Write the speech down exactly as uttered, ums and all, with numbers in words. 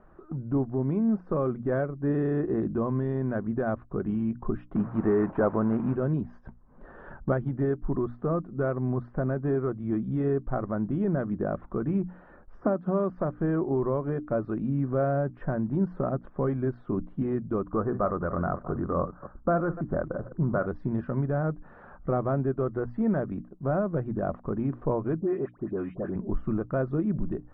دومین سالگرد اعدام نوید افکاری کشتیگیر جوان ایرانی است. وحید پوراستاد در مستند رادیویی پرونده نوید افکاری صدها صفحه اوراق قضایی و چندین ساعت فایل صوتی دادگاه برادران افکاری را بررسی کرده است. این بررسی نشان می‌دهد روند دادرسی نوید و وحید افکاری فاقد ابتدایی ترین اصول قضایی بوده